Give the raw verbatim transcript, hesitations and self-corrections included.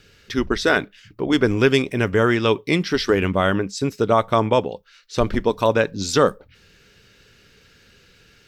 two percent. But we've been living in a very low interest rate environment since the dot-com bubble. Some people call that Z I R P.